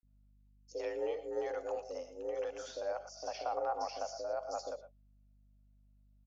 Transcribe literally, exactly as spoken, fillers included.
Il n'eut nulle bonté, nulle douceur, s'acharna en chasseur à se